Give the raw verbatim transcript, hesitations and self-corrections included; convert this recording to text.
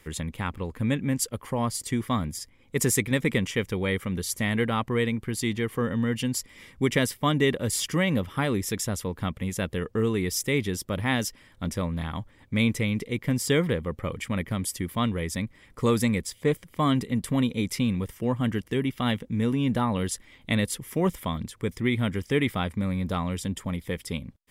in capital commitments across two funds. It's a significant shift away from the standard operating procedure for Emergence, which has funded a string of highly successful companies at their earliest stages, but has, until now, maintained a conservative approach when it comes to fundraising, closing its fifth fund in twenty eighteen with four hundred thirty-five million dollars and its fourth fund with three hundred thirty-five million dollars in twenty fifteen.